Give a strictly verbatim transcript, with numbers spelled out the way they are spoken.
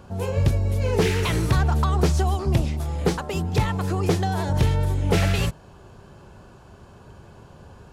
And mother always told me, be careful who you love.